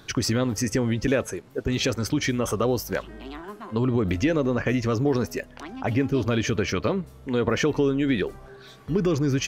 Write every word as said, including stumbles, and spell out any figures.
себя над системой вентиляции. Это несчастный случай на садоводстве. Но в любой беде надо находить возможности. Агенты узнали что-то что-то, но я прощелкал и не увидел. Мы должны изучить